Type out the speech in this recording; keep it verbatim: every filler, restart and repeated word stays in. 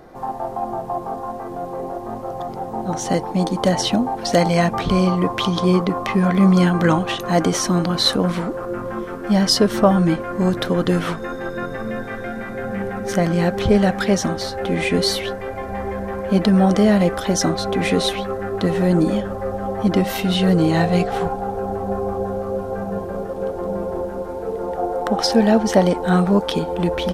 Dans cette méditation, vous allez appeler le pilier de pure lumière blanche à descendre sur vous et à se former autour de vous. Vous allez appeler la présence du Je suis et demander à la présence du Je suis de venir et de fusionner avec vous. Pour cela, vous allez invoquer le pilier